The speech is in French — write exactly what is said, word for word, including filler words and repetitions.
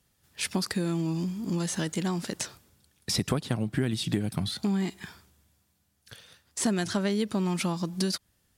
Je pense qu'on on va s'arrêter là, en fait. C'est toi qui as rompu à l'issue des vacances ? Ouais. Ça m'a travaillé pendant genre deux,